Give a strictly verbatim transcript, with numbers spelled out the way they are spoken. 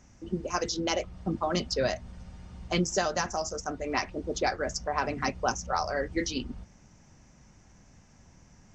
can have a genetic component to it. And so that's also something that can put you at risk for having high cholesterol or your genes.